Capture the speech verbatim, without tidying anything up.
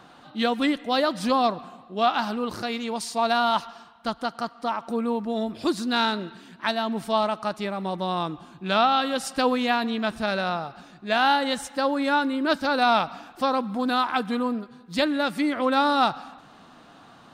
يضيق ويضجر، وأهل الخير والصلاح تتقطع قلوبهم حزناً على مفارقة رمضان. لا يستويان مثلا، لا يستويان مثلا، فربنا عدل جل في علاه